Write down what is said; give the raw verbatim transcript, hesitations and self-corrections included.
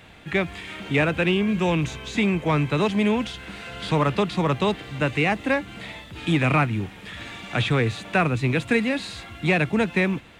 I ara tenim, doncs, cinquanta-dos minuts, sobretot, sobretot, de teatre i de ràdio. Això és Tarda cinc estrelles, i ara connectem